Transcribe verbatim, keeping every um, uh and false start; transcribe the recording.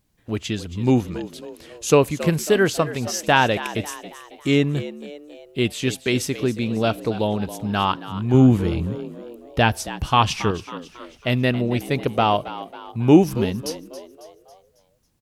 which is movement. So if you consider something static, it's in, it's just basically being left alone, it's not moving. That's posture. And then when we think about movement,